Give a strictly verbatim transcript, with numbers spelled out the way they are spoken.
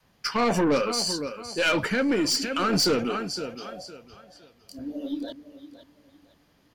Travelers, the alchemist answered.